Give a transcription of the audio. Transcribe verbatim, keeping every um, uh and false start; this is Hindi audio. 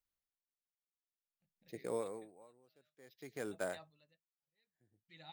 ठीक है, वो और वो सिर्फ़ टेस्ट ही अब खेलता है। क्या बोला जाए? विराट